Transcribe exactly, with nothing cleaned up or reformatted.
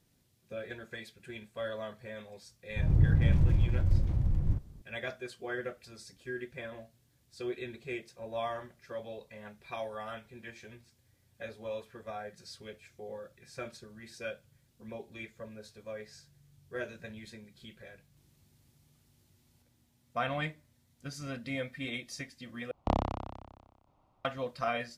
the interface between fire alarm panels and air handling units. And I got this wired up to the security panel so it indicates alarm, trouble, and power on conditions, as well as provides a switch for a sensor reset remotely from this device rather than using the keypad. Finally, this is a D M P eight sixty relay module ties